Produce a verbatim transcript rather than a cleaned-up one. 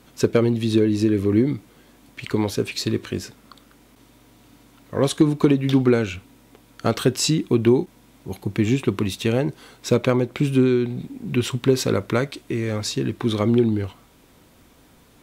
Ça permet de visualiser les volumes, puis commencer à fixer les prises. Alors lorsque vous collez du doublage, un trait de scie au dos, vous recoupez juste le polystyrène, ça va permettre plus de, de souplesse à la plaque et ainsi elle épousera mieux le mur.